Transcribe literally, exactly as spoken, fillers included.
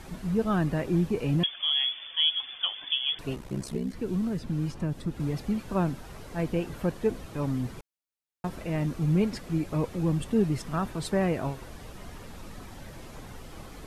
Iran, der ikke aner. Den svenske udenrigsminister Tobias Billström har i dag fordømt dommen. Straf er en umenneskelig og uomstødelig straf for Sverige og